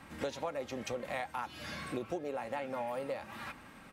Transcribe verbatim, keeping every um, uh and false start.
โดยเฉพาะในชุมชนแออัดหรือผู้มีรายได้น้อยเนี่ย